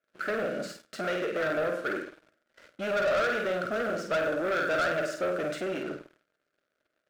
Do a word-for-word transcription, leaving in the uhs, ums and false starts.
cleansed, to make it bear more fruit. You have already been cleansed by the word that I have spoken to you.